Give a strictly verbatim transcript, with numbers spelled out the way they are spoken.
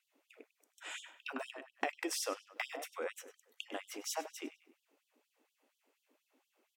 and then Edgar's son Edward in nineteen seventy.